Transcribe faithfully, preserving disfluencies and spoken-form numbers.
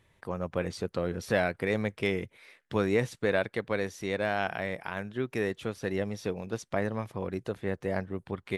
cuando apareció Toby. O sea, créeme que podía esperar que apareciera eh, Andrew, que de hecho sería mi segundo Spider-Man favorito, fíjate, Andrew, porque